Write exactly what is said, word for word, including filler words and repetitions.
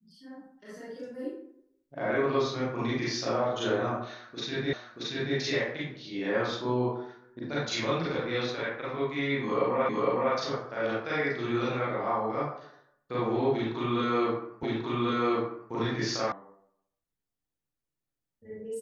अच्छा, ऐसा क्यों भाई? अरे मतलब उसमें पुनीत इस बार जो है ना, उसने इतनी उसने इतनी अच्छी एक्टिंग की है, उसको इतना जीवंत कर दिया उस करेक्टर को कि बड़ा बड़ा अच्छा लगता है लगता है कि दुर्योधन अगर रहा होगा तो वो बिल्कुल बिल्कुल पुनीत इस